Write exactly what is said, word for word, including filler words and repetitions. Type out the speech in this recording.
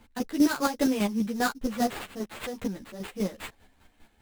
I could not like a man who did not possess such sentiments as his.